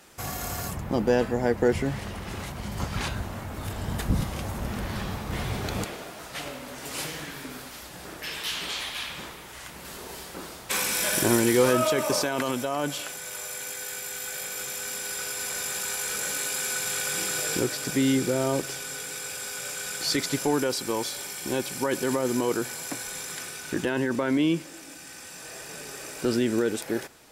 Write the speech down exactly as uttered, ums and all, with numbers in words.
Not bad for high pressure. Now we're going to go ahead and check the sound on a Dodge. Looks to be about sixty-four decibels. And that's right there by the motor. If you're down here by me, doesn't even register.